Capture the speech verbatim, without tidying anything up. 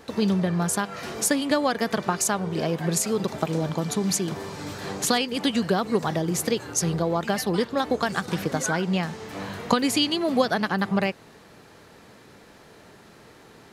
untuk minum dan masak, sehingga warga terpaksa membeli air bersih untuk keperluan konsumsi. Selain itu juga belum ada listrik, sehingga warga sulit melakukan aktivitas lainnya. Kondisi ini membuat anak-anak mereka